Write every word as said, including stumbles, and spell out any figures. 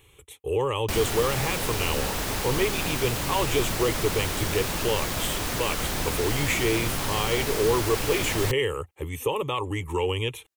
Or I'll just wear a hat from now on. Or maybe even I'll just break the bank to get plugs. But before you shave, hide, or replace your hair, have you thought about regrowing it?